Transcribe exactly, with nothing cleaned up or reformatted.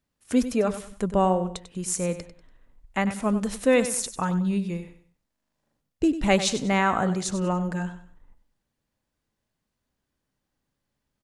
Frithiof the Bold, he said, and from the first I knew you. Be patient now a little longer.